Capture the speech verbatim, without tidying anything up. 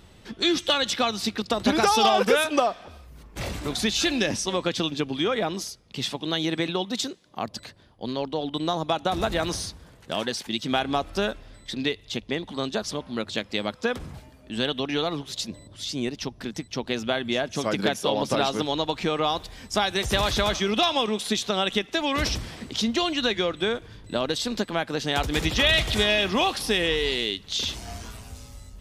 Üç tane çıkardı Secret'tan, takasını aldı. Luxich şimdi smoke açılınca buluyor. Yalnız keşif okundan yeri belli olduğu için artık onun orada olduğundan haberdarlar. Yalnız Laules bir iki mermi attı. Şimdi çekmeye mi kullanacak, smoke mu bırakacak diye baktı. Üzerine doğru yiyorlar Luxich'in. Luxich'in yeri çok kritik, çok ezber bir yer. Çok Siderex dikkatli olması lazım. Ona bakıyor round. Siderex yavaş yavaş yürüdü ama Luxich'ten hareketli vuruş. İkinci oyuncu da gördü. Laules şimdi takım arkadaşına yardım edecek ve Luxich